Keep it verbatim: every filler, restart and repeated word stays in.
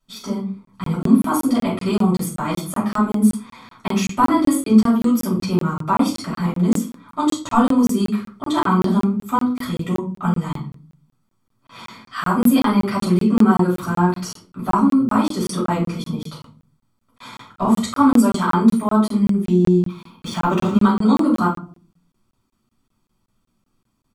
eine umfassende Erklärung des Beichtsakraments, ein spannendes Interview zum Thema Beichtgeheimnis und tolle Musik, unter anderem von Credo Online. Haben Sie einen Katholiken mal gefragt, warum beichtest du eigentlich nicht? Oft kommen solche Antworten wie, ich habe doch niemanden umgebracht.